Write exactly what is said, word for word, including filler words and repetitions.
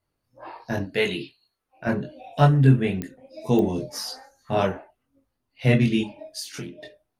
and belly and underwing coverts are heavily streaked.